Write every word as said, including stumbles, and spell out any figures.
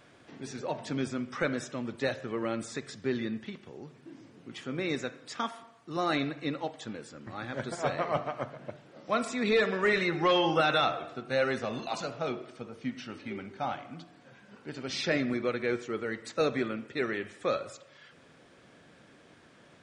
This is optimism premised on the death of around six billion people, which for me is a tough line in optimism, I have to say. Once you hear him really roll that out, that there is a lot of hope for the future of humankind, a bit of a shame we've got to go through a very turbulent period first.